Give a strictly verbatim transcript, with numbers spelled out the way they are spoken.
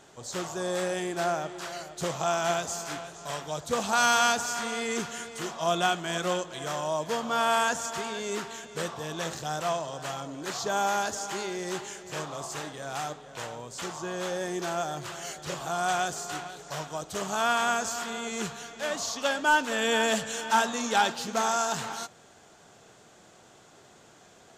واسه زینب تو هستی آقا، تو هستی تو عالم رؤیا و مستی، به دل خرابم نشستی، خلاصه عباس و زینب تو هستی آقا، تو هستی عشق منه علی اکبر.